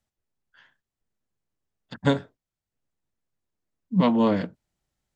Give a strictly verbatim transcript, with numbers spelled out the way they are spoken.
Vamos a ver.